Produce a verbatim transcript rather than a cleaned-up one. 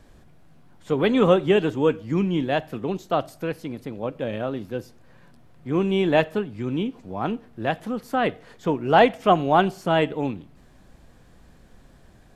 So when you hear this word unilateral, don't start stressing and saying, what the hell is this? Unilateral, uni, one, lateral side. So light from one side only.